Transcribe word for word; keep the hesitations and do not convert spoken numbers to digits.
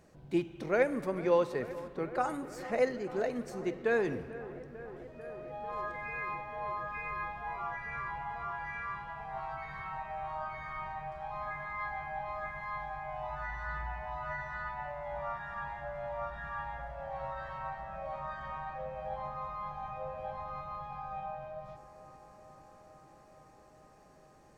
Die Träume vom Josef, durch ganz helle, glänzende Töne.